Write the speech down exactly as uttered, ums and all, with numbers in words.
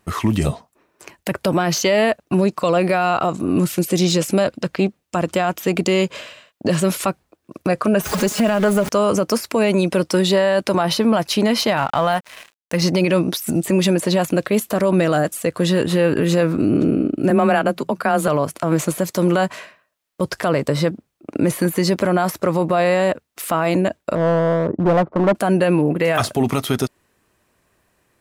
chludil. Tak Tomáš je můj kolega a musím si říct, že jsme takový parťáci, kdy já jsem fakt jako neskutečně ráda za to, za to spojení, protože Tomáš je mladší než já, ale takže někdo si může myslet, že já jsem takový staromilec, jako že, že, že nemám ráda tu okázalost, ale my jsme se v tomhle potkali, takže myslím si, že pro nás pro oba je fajn uh, dělat v tomhle tandemu. Kde já... A spolupracujete?